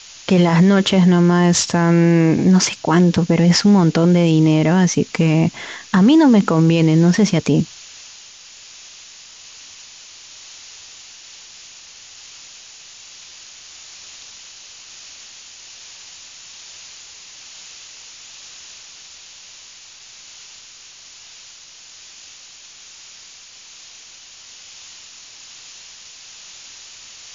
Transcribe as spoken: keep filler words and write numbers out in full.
que las noches nomás están, no sé cuánto, pero es un montón de dinero, así que a mí no me conviene, no sé si a ti.